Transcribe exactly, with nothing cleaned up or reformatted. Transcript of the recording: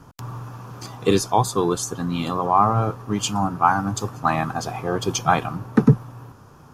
It is also listed in the Illawarra Regional Environmental Plan as a heritage item.